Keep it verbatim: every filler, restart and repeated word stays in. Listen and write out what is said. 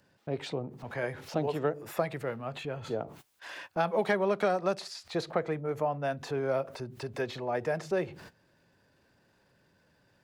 Excellent. Okay. Thank well, you very. Thank you very much. Yes. Yeah. Um, okay. Well, look. Uh, let's just quickly move on then to uh, to, to digital identity.